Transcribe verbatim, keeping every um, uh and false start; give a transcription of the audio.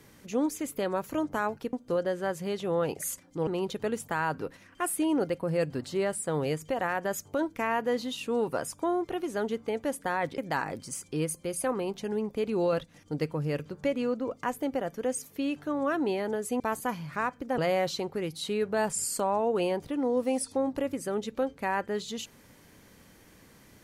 de um sistema frontal que em todas as regiões, normalmente pelo estado. Assim, no decorrer do dia, são esperadas pancadas de chuvas, com previsão de tempestades, especialmente no interior. No decorrer do período, as temperaturas ficam amenas e passa rápida leste em Curitiba, sol entre nuvens, com previsão de pancadas de chuva.